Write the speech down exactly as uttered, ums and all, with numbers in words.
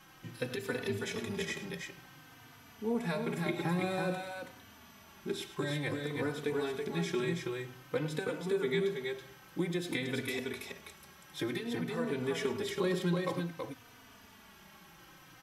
a different different condition. condition. What would happen what if we had, had this spring at the resting length initially, initially, but instead of moving it, moving it, we just gave, we just it, a gave it a kick. So we didn't so impart initial displacement, displacement but we